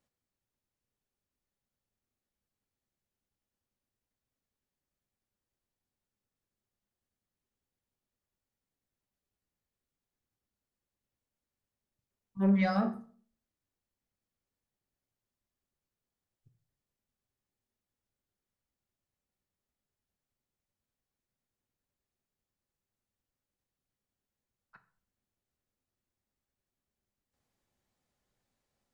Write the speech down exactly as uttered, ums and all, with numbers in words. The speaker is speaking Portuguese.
Home office.